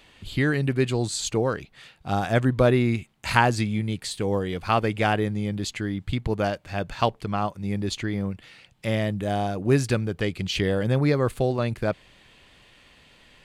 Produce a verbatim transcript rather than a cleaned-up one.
hear individuals' story. Uh, everybody has a unique story of how they got in the industry, people that have helped them out in the industry, and, and uh, wisdom that they can share. And then we have our full length episode.